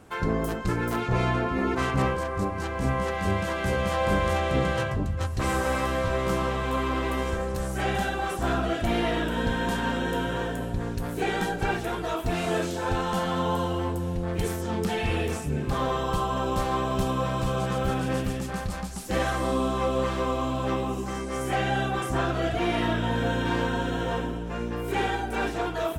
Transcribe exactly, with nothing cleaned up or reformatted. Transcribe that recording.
Servus, servus, Haberlehre, fährt euch und auf